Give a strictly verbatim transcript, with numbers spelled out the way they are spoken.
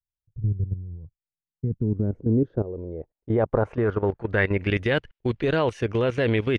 смотрели на него. Это ужасно мешало мне. Я прослеживал, куда они глядят, упирался глазами в эти